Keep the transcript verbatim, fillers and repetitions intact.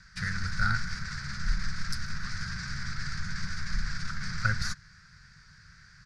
with that. Oops.